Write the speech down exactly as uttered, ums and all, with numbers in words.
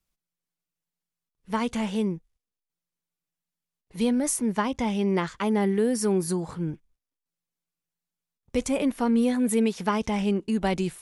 Weiterhin. Wir müssen weiterhin nach einer Lösung suchen. Bitte informieren Sie mich weiterhin über die